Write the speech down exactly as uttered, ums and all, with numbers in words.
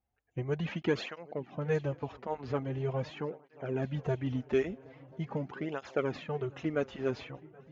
Les modifications comprenaient d'importantes améliorations à l'habitabilité, y compris l'installation de climatisation.